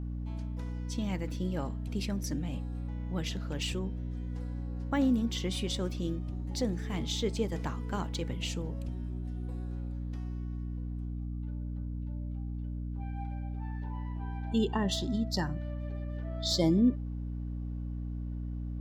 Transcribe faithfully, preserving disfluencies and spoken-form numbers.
亲爱的听友弟兄姊妹，我是何书，欢迎您持续收听《震撼世界的祷告》这本书。第二十一章，神